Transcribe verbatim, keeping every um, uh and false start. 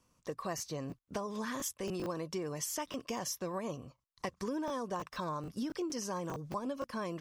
the question, the last thing you want to do is second-guess the ring. At Blue Nile dot com, you can design a one-of-a-kind